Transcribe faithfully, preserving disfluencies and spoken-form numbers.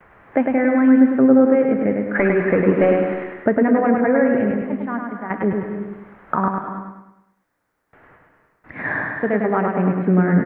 the hairline just a little bit. It's a crazy, crazy big. But the number one priority in headshots is that is uh, so there's a lot of things to learn